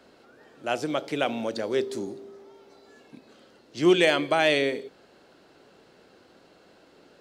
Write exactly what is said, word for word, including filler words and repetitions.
Lazima kila mmoja wetu yule ambaye